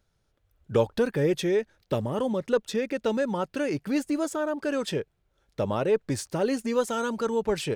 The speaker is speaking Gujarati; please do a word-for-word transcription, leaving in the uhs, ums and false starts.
ડૉક્ટર કહે છે, તમારો મતલબ છે કે તમે માત્ર એકવીસ દિવસ આરામ કર્યો છે? તમારે પીસ્તાલીસ દિવસ આરામ કરવો પડશે.